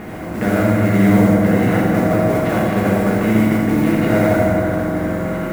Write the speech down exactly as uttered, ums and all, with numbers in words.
Dalam video terlihat Bapak Bocah sedang pergi untuk jalan.